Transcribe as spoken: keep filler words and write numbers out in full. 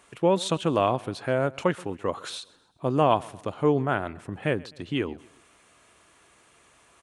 It was such a laugh as Herr Teufeldruck's, a laugh of the whole man from head to heel.